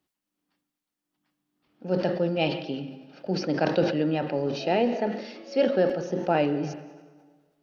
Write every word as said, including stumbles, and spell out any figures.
Вот такой мягкий, вкусный картофель у меня получается. Сверху я посыпаю